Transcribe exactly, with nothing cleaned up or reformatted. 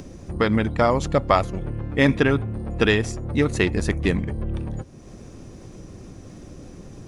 supermercados Capazo entre el tres y el seis de septiembre.